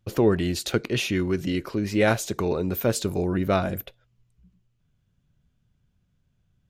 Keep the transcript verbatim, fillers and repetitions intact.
Authorities took issue with the ecclesiastical and the festival revived.